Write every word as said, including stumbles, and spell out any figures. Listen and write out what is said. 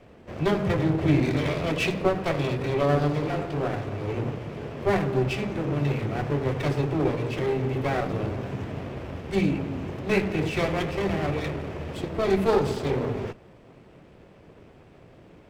Non proprio qui, a cinquanta metri, eravamo nell'altro angolo, quando ci proponeva, proprio a casa tua che ci avevi invitato, di metterci a ragionare su quali fossero